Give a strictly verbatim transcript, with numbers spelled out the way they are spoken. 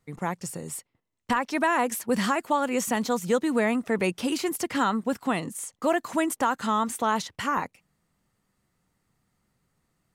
practices. Pack your bags with high-quality essentials you'll be wearing for vacations to come with Quince. Go to quince dot com slash pack